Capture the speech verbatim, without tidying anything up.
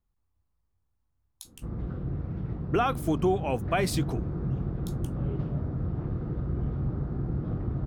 Black photo of bicycle.